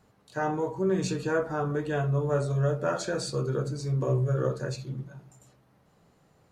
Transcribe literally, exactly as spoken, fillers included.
تنباکو، نیشکر، پنبه، گندم و ذرت بخشی از صادرات زیمبابوه را تشکیل میدهند.